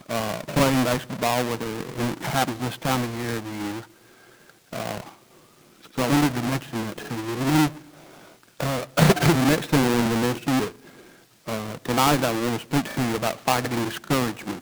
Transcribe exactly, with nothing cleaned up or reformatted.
uh, playing baseball, whether it happens this time of year or the year. Uh, so I wanted to mention that to you. And then, uh, the next thing I wanted to mention that uh, tonight I want to speak to you about fighting discouragement.